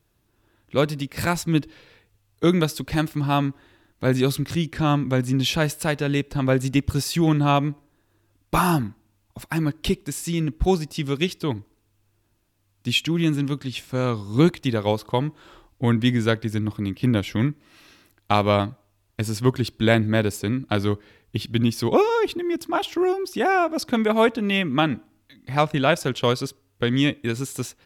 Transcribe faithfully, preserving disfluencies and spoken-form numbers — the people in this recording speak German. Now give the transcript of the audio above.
Leute, die krass mit irgendwas zu kämpfen haben, weil sie aus dem Krieg kamen, weil sie eine scheiß Zeit erlebt haben, weil sie Depressionen haben. Bam! Auf einmal kickt es sie in eine positive Richtung. Die Studien sind wirklich verrückt, die da rauskommen. Und wie gesagt, die sind noch in den Kinderschuhen. Aber es ist wirklich Plant Medicine. Also ich bin nicht so, oh, ich nehme jetzt Mushrooms. Ja, was können wir heute nehmen? Mann, Healthy Lifestyle Choices bei mir, das ist das